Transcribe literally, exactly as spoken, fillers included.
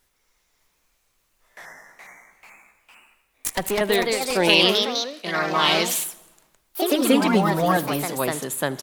At the other extreme in our lives, seem to be more of these voices sometimes.